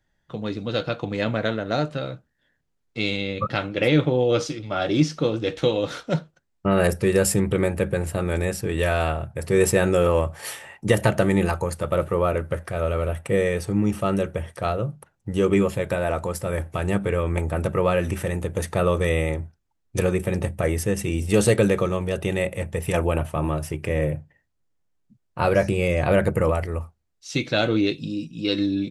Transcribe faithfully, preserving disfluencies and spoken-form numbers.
como decimos acá, comida mar a la lata, eh, cangrejos, mariscos, de todo. Nada, estoy ya simplemente pensando en eso y ya estoy deseando ya estar también en la costa para probar el pescado. La verdad es que soy muy fan del pescado. Yo vivo cerca de la costa de España, pero me encanta probar el diferente pescado de, de los diferentes países y yo sé que el de Colombia tiene especial buena fama, así que habrá que, habrá que probarlo. Sí, claro, y, y, y el,